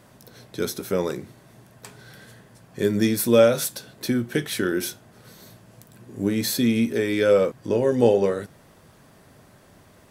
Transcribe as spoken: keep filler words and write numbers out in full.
just a filling. In these last two pictures, we see a uh, lower molar